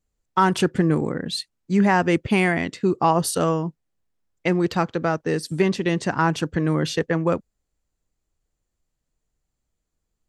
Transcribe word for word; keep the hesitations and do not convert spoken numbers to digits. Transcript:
entrepreneurs. You have a parent who also, and we talked about this, ventured into entrepreneurship and what